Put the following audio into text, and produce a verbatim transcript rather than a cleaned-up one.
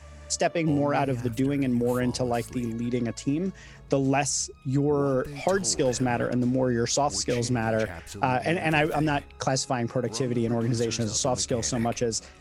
stepping more out of the doing and more into like the leading a team, the less your hard skills matter and the more your soft skills matter. Uh, and and I, I'm not classifying productivity and organization as a soft skill so much as